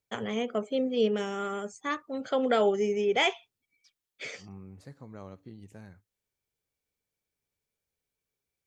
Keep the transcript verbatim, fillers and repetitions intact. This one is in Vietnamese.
Dạo này hay có phim gì mà xác không đầu gì gì đấy? Ừm, xác không đầu là phim gì ta?